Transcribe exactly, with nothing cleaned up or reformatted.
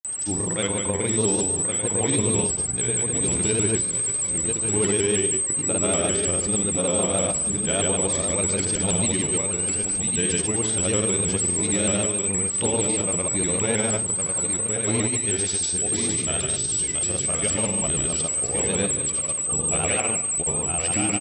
Su recorrido, recorrido de verdes, de fuerte, la navegación de palabra, de aguas para el seminario, después allá de nuestro día, toda la rapiorrea, hoy es una sensación, poder, por nadar, por nadar.